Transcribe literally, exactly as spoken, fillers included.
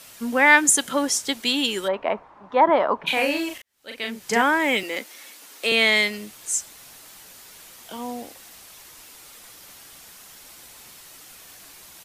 where I'm supposed to be. Like, I get it, okay? Like, I'm done. And, oh...